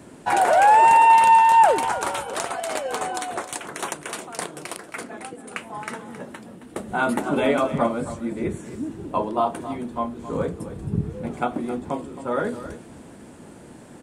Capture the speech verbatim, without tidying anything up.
Um, today I promise you this, I will laugh at you in times of joy and comfort you in times of sorrow.